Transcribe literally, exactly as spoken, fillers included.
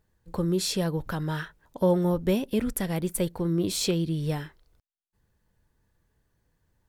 ikũmi cia gũkama. O ng'ombe ĩrutaga lita ikũmi cia iria.